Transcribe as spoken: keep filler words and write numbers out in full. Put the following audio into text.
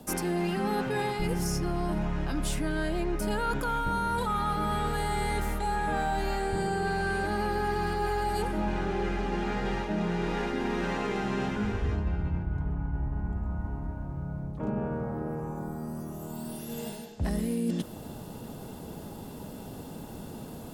To your brave soul, I'm trying to go without you. I